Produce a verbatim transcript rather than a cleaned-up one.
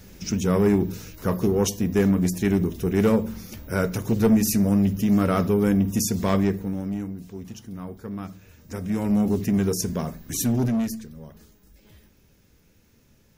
čuđavaju kako je uopšte ideje magistrirao i doktorirao, e, tako da mislim on niti ima radove, niti se bavi ekonomijom i političkim naukama da bi on mogao time da se bavi. Mislim, budem iskren ovako.